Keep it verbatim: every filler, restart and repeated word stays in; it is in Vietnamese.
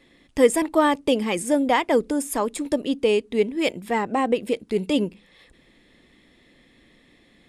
Thời gian qua, tỉnh Hải Dương đã đầu tư sáu trung tâm y tế tuyến huyện và ba bệnh viện tuyến tỉnh.